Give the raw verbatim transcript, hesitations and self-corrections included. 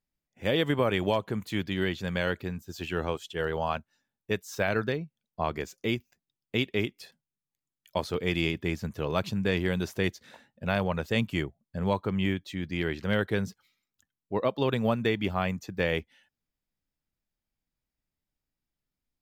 Hey, everybody. Welcome to the Eurasian Americans. This is your host, Jerry Won. It's Saturday, August eighth, eight eight, also eighty-eight days until Election Day here in the States. And I want to thank you and welcome you to the Eurasian Americans. We're uploading one day behind today.